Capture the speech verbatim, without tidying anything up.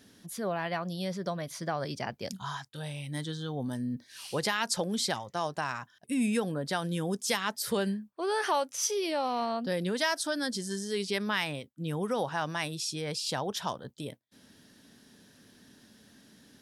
次我来辽宁夜市都没吃到的一家店啊，对，那就是我们我家从小到大御用的叫牛家村。我真的好气哦。对，牛家村呢其实是一间卖牛肉还有卖一些小炒的店。